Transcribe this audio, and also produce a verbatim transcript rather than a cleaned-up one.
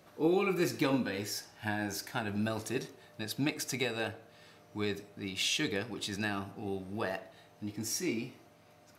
All of this gum base has kind of melted and it's mixed together with the sugar, which is now all wet, and you can see it's